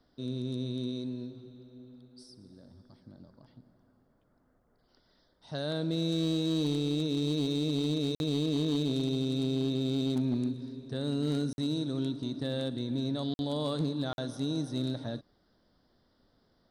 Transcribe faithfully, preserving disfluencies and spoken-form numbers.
بسم الله الرحمن الرحيم حميم تنزيل الكتاب من الله العزيز الحكيم